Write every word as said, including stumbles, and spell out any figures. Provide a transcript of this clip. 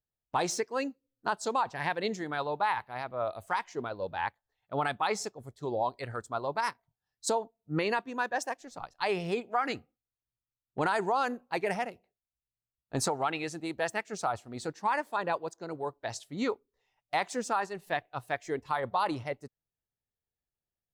Bicycling, not so much. I have an injury in my low back. I have a, a fracture in my low back. And when I bicycle for too long, it hurts my low back. So may not be my best exercise. I hate running. When I run, I get a headache. And so running isn't the best exercise for me. So try to find out what's going to work best for you. Exercise infect, affects your entire body, head to